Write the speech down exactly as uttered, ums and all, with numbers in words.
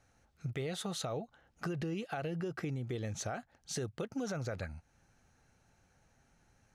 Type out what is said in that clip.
बे ससआव गोदै आरो गोखैनि बेलेन्सआ जोबोद मोजां जादों।